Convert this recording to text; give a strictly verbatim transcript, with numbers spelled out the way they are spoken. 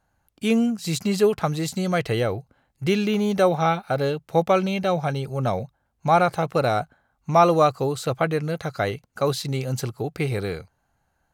इं जिस्निजौ थामजिस्नि मायथाइयाव दिल्लीनि दावहा आरो भोपालनि दावहानि उनाव माराठाफोरा मालवाखौ सोफादेरनो थाखाय गावसिनि ओनसोलखौ फेहेरो।